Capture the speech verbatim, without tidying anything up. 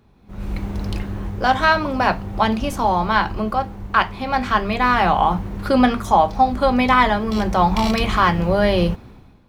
แล้วถ้ามึงแบบวันที่ซ้อมอ่ะมึงก็อัดให้มันทันไม่ได้หรอคือมันขอห้องเพิ่มไม่ได้แล้วมึงมันจองห้องไม่ทันเว้ย